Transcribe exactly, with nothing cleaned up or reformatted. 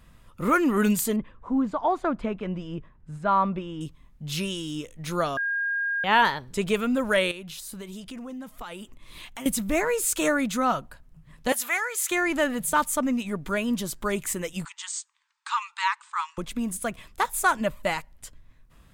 Runrunson, who's also taken the zombie G drug. Yeah. To give him the rage so that he can win the fight. And it's a very scary drug. That's very scary that it's not something that your brain just breaks and that you could just come back from, which means it's like, that's not an effect.